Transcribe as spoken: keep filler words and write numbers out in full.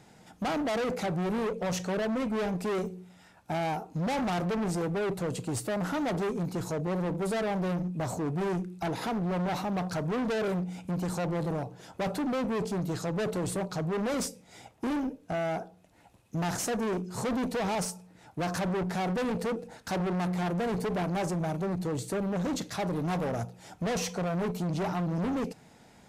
من برای کبیری آشکارا میگویم که ما مردم زیبای تاجیکستان همگی انتخابات را گذراندیم به خوبی. الحمدلله ما همه قبول داریم انتخابات را و تو میگویی که انتخابات تاجیکستان قبول نیست. این مقصد خودی تو هست و قبول کردن تو قبول نکردن تو در نزد مردم تاجیکستان ما هیچ قدری ندارد. ما شکرانه اینجا امنی